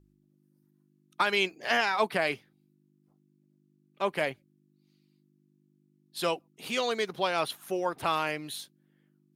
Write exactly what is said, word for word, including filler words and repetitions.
I mean, eh, okay. Okay. So he only made the playoffs four times.